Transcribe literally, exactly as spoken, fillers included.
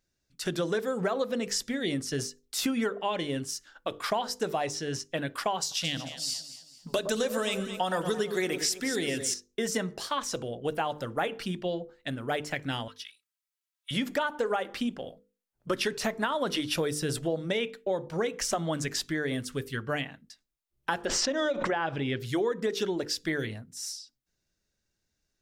to deliver relevant experiences to your audience across devices and across channels. But delivering on a really great experience is impossible without the right people and the right technology. You've got the right people, but your technology choices will make or break someone's experience with your brand. At the center of gravity of your digital experience